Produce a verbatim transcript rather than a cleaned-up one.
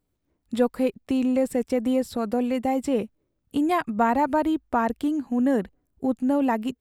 ᱡᱚᱠᱷᱮᱡ ᱛᱤᱨᱞᱟᱹ ᱥᱮᱪᱮᱫᱤᱭᱟᱹ ᱥᱚᱫᱚᱨ ᱞᱮᱫᱟᱭ ᱡᱮ ᱤᱧᱟᱹᱜ ᱵᱟᱨᱟᱵᱟᱨᱤ ᱯᱟᱨᱠᱤᱝ ᱦᱩᱱᱟᱹᱨ ᱩᱛᱱᱟᱹᱣ ᱞᱟᱹᱜᱤᱫ